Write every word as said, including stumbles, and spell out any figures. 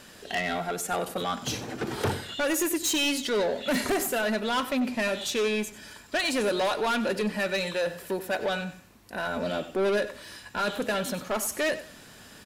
and I'll have a salad for lunch. Right, this is a cheese drawer. So I have Laughing Cow cheese. I don't usually have a light one, but I didn't have any of the full fat one uh, when I bought it. Uh, I put that on some Cruskit.